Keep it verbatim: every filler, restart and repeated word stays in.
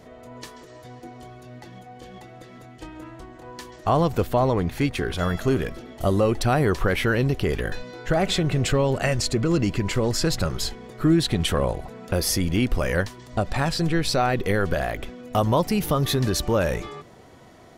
All of the following features are included: a low tire pressure indicator, traction control and stability control systems, cruise control, a C D player, a passenger side airbag, a multi-function display,